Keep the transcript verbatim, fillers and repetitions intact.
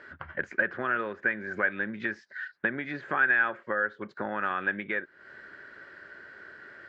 It's it's one of those things. It's like let me just let me just find out first what's going on. Let me get